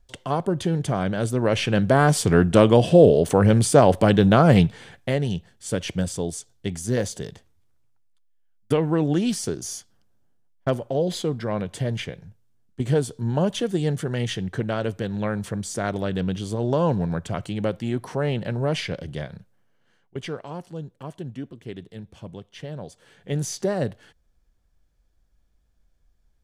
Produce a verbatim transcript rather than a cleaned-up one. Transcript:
opportune time as the Russian ambassador dug a hole for himself by denying any such missiles existed. The releases have also drawn attention because much of the information could not have been learned from satellite images alone when we're talking about the Ukraine and Russia again, which are often, often duplicated in public channels. Instead,